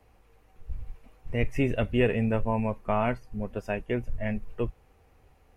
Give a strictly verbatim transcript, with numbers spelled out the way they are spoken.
Taxis appear in the form of cars, motorcycles and tuk-tuks.